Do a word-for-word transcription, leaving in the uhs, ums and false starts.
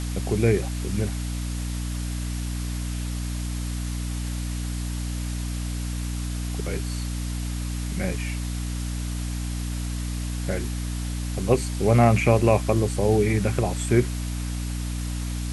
الكلية المنحة. كويس ماشي حلو. خلصت، وانا ان شاء الله هخلص اهو، ايه داخل على الصيف